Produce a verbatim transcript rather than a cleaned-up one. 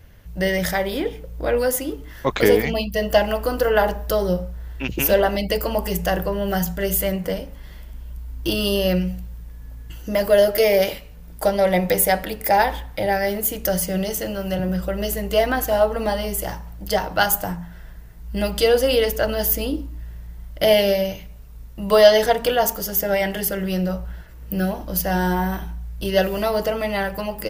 de dejar ir o algo así. Ok. O sea, como intentar no controlar todo y Ujú. solamente como que estar como más presente. Y me acuerdo que cuando la empecé a aplicar era en situaciones en donde a lo mejor me sentía demasiado abrumada y decía, ya, basta, no quiero seguir estando así, eh, voy a dejar que las cosas se vayan resolviendo, ¿no? O sea, y de alguna u otra manera como que